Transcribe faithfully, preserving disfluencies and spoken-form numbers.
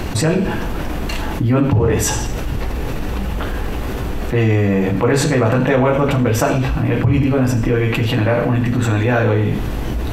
social y en pobreza. Eh, por eso que hay bastante acuerdo transversal a nivel político en el sentido de que hay que generar una institucionalidad de hoy